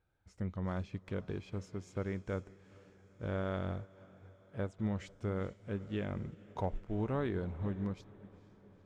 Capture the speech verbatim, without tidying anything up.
Aztán a másik kérdés az, hogy szerinted ez most egy ilyen kapóra jön, hogy most